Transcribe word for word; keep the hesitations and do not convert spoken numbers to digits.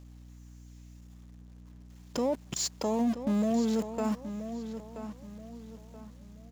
топ сто музыка